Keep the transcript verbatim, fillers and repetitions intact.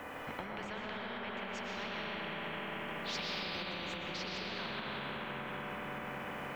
Um besondere Momente zu feiern, schenken wir diesen Geschichten Raum.